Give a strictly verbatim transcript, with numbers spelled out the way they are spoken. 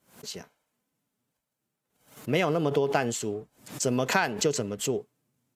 讲，没有那么多但书，怎么看就怎么做。